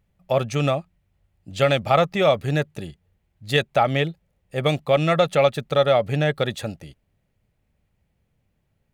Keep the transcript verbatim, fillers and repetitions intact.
ଅର୍ଜୁନ, ଜଣେ ଭାରତୀୟ ଅଭିନେତ୍ରୀ ଯିଏ ତାମିଲ ଏବଂ କନ୍ନଡ଼ ଚଳଚ୍ଚିତ୍ରରେ ଅଭିନୟ କରିଛନ୍ତି ।